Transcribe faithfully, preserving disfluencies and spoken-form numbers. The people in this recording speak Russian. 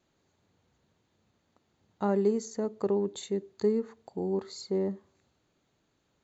алиса круче ты в курсе